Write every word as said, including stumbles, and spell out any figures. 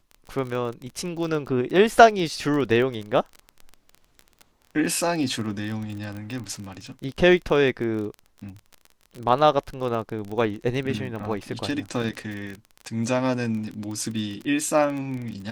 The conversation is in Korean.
그러면 이 친구는 그 일상이 주로 내용인가? 일상이 주로 내용이냐는 게 무슨 말이죠? 이 캐릭터의 그 음. 만화 같은 거나 그 뭐가 이- 애니메이션이나 음, 뭐가 아, 있을 이 거 아니야? 캐릭터의 그 등장하는 모습이 일상이냐?